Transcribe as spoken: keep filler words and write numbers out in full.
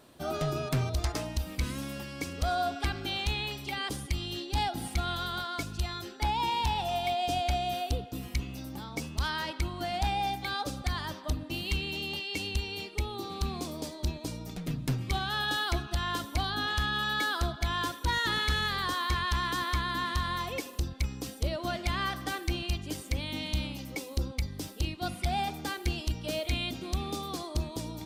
Loucamente assim eu só te amei. Não vai doer voltar comigo. Volta, volta, vai. Seu olhar tá me dizendo que você tá me querendo.